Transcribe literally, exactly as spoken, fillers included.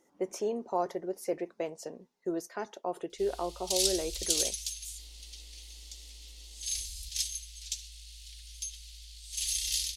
The team parted with Cedric Benson, who was cut after two alcohol-related arrests.